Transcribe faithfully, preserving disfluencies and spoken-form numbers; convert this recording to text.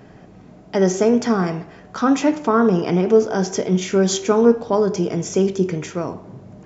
At the same time, contract farming enables us to ensure stronger quality and safety control.